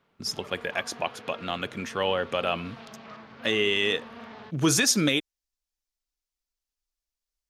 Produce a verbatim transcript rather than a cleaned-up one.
This looked like the Xbox button on the controller, but um, a, was this made